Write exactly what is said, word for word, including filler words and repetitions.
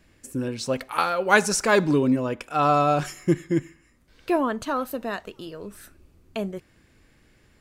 And they're just like, uh, why is the sky blue? And you're like, uh... Go on, tell us about the eels. And the...